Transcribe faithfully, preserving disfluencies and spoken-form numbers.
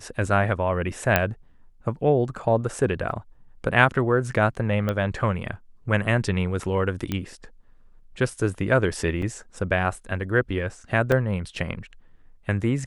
as I have already said, of old called the Citadel, but afterwards got the name of Antonia, when Antony was lord of the East, just as the other cities, Sebaste and Agrippius, had their names changed, and these